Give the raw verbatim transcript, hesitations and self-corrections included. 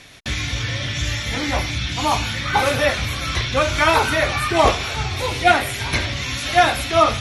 Here we go. Come on. Good hit. Good, go. Hit. Go. Yes. Yes. Go.